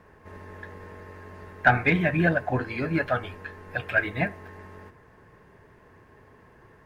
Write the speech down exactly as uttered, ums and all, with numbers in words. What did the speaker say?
També hi havia l'acordió diatònic, el clarinet.